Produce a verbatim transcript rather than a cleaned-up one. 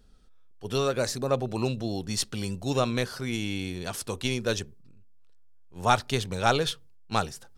που τότε τα καταστήματα που πουλούν που τη Σπλιγκούδα μέχρι αυτοκίνητα και βάρκες μεγάλες, μάλιστα.